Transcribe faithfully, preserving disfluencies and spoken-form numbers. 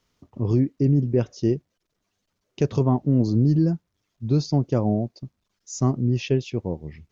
Rue Émile Berthier, quatre-vingt-onze mille deux cent quarante Saint-Michel-sur-Orge